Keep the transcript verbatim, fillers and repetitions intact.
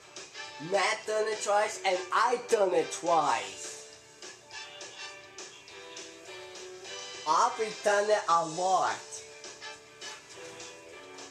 Matt done it twice, and I done it twice. I've done it a lot.